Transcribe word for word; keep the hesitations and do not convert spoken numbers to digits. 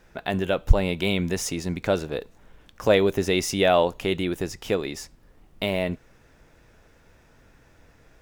ended up playing a game this season because of it. Clay with his A C L, K D with his Achilles. And